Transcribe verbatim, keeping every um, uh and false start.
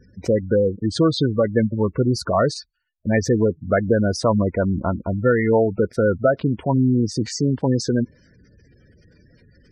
It's like the resources back then were pretty scarce. And I say what back then I sound like I'm I'm, I'm very old, but uh, back in twenty sixteen, twenty seventeen,